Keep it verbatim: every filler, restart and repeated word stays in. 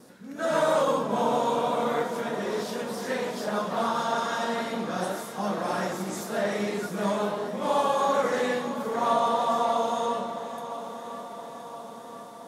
No more tradition strange shall bind us, our rising slaves no more in thrall.